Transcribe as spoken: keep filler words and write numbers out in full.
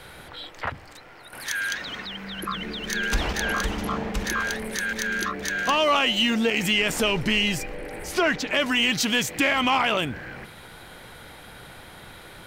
All right, you lazy S O Bs! Search every inch of this damn island!